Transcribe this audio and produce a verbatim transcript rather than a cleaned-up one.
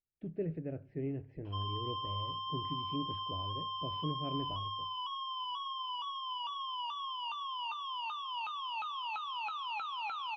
Tutte le federazioni nazionali europee con più di cinque squadre possono farne parte.